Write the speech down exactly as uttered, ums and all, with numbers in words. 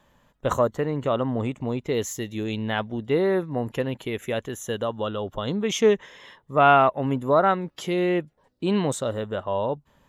به خاطر اینکه حالا محیط محیط استدیویی نبوده ممکنه کیفیت صدا بالا و پایین بشه و امیدوارم که این مصاحبه ها